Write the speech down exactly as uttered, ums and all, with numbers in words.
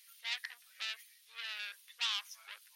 second, first year class for